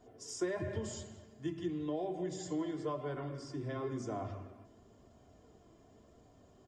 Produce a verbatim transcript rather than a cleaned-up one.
certos de que novos sonhos haverão de se realizar.